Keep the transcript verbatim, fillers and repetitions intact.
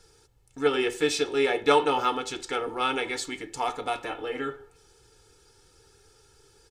really efficiently. I don't know how much it's going to run. I guess we could talk about that later.